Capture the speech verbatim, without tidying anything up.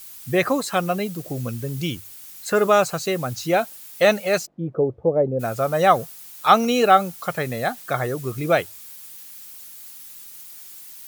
बेखौ साननानै दुखु मोनदों दि सोरबा सासे मानसिया एन एस इ खौ थगायनो नाजानायाव आंनि रां खाथायनाया गाहायाव गोग्लैबाय।